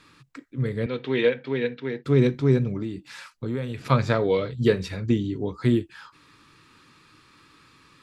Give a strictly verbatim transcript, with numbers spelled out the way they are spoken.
每个人都多一点多一点多一多一点多一点努力，我愿意放下我眼前的利益，我可以